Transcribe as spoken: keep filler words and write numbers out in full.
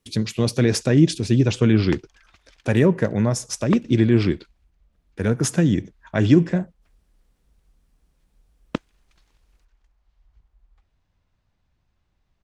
что на столе стоит, что сидит, а что лежит. Тарелка у нас стоит или лежит? Тарелка стоит. А вилка?